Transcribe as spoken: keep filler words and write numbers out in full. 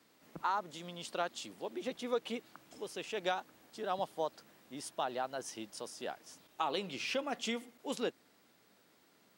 administrativo. O objetivo aqui é você chegar, tirar uma foto e espalhar nas redes sociais. Além de chamativo, os letreiros